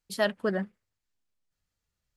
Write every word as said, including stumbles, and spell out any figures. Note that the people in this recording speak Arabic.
يشاركوا ده.